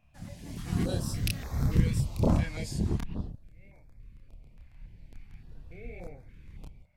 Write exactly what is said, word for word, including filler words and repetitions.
This, this, this.